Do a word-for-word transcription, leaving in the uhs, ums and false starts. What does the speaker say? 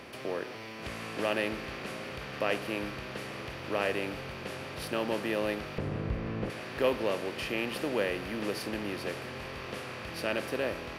sport. Running, biking, riding, snowmobiling. Go Glove will change the way you listen to music. Sign up today.